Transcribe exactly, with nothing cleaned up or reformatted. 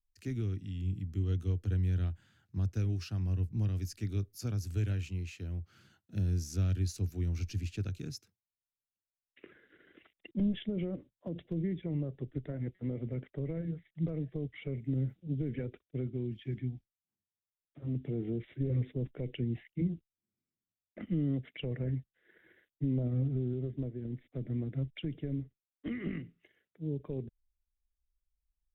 i, i byłego premiera Mateusza Morawieckiego coraz wyraźniej się zarysowują. Rzeczywiście tak jest? Myślę, że odpowiedzią na to pytanie pana redaktora jest bardzo obszerny wywiad, którego udzielił pan prezes Jarosław Kaczyński wczoraj, na, rozmawiając z panem Adamczykiem. To było około